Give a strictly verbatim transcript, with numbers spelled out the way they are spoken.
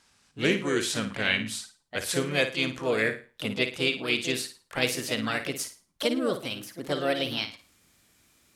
Laborers sometimes assume that the employer can dictate wages, prices, and markets, can rule things with a lordly hand.